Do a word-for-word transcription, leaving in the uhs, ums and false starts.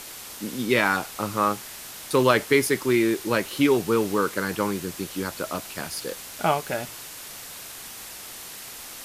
Yeah, uh-huh. So, like, basically, like, heal will work, and I don't even think you have to upcast it. Oh, okay.